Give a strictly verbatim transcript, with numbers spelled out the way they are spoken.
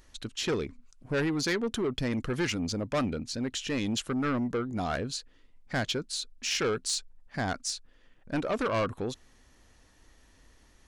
of Chile, where he was able to obtain provisions in abundance in exchange for Nuremberg knives, hatchets, shirts, hats, and other articles